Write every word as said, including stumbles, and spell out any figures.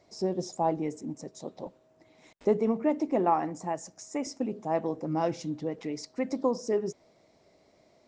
service failures in Sesotho. The Democratic Alliance has successfully tabled a motion to address critical service